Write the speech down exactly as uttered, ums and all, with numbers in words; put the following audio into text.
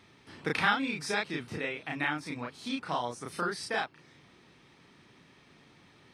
The county executive today announcing what he calls the first step